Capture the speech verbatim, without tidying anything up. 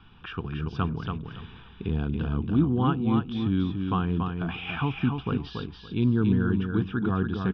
actually, in some way. And uh, we want you to find a healthy place in your marriage with regard to sexuality.